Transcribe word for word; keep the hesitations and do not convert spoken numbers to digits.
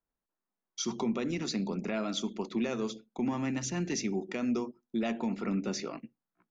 Sus compañeros encontraban sus postulados como amenazantes y buscando la confrontación.